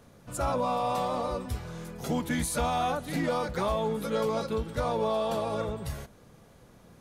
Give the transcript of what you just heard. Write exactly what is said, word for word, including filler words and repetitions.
წავალ ხუთი საათია გაუძლევად დგავარ